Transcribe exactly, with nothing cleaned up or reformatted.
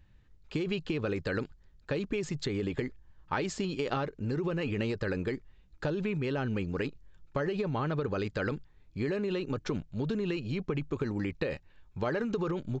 KVK வலைதளம், கைபேசிச் செயலிகள், ICAR நிறுவன இணையதளங்கள், கல்வி மேலாண்மை முறை, பழைய மாணவர் வலைதளம், இளநிலை மற்றும் முதுநிலை இ படிப்புகள் உள்ளிட்ட வளர்ந்து வரும்